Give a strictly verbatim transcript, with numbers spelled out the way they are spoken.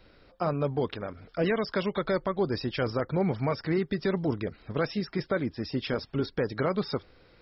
Анна Бокина. А я расскажу, какая погода сейчас за окном в Москве и Петербурге. В российской столице сейчас плюс пять градусов.